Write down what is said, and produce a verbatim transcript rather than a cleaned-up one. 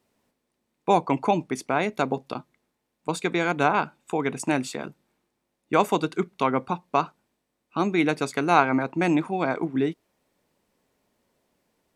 Bakom Kompisberget där borta. Vad ska vi göra där? Frågade Snällkjell. Jag har fått ett uppdrag av pappa. Han vill att jag ska lära mig att människor är olika.